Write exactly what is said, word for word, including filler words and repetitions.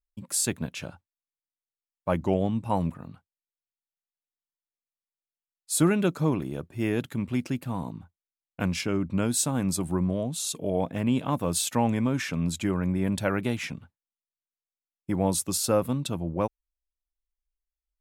Signature by Gorm Palmgren. Surinder Kohli appeared completely calm and showed no signs of remorse or any other strong emotions during the interrogation. He was the servant of a well